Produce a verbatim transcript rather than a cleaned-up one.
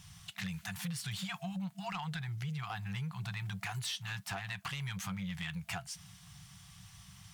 klingt, dann findest du hier oben oder unter dem Video einen Link, unter dem du ganz schnell Teil der Premium-Familie werden kannst.